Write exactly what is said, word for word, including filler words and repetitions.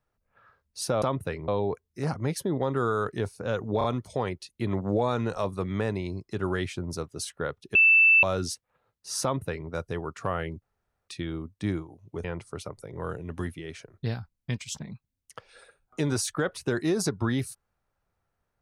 So something. So yeah, it makes me wonder if at one point in one of the many iterations of the script, it was something that they were trying to do with and for something or an abbreviation. Yeah, interesting. In the script, there is a brief